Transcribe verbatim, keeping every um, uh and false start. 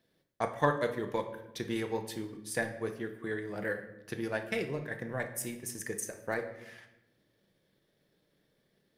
a part of your book to be able to send with your query letter to be like, hey, look, I can write. See, this is good stuff, right?